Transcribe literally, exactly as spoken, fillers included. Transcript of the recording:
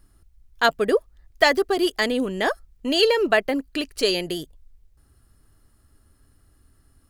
అప్పుడు తదుపరి అని ఉన్న నీలం బటన్ క్లిక్ చేయండి.